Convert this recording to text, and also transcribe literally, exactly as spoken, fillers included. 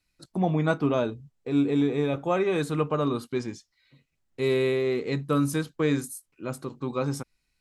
es como muy natural. El, el, el acuario es solo para los peces. Eh, entonces, pues las tortugas están